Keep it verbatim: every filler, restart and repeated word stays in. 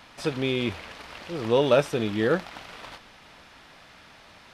It took me it was a little less than a year.